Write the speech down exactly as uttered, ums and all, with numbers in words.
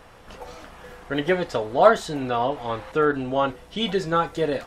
We're going to give it to Larson, though, on third and one. He does not get it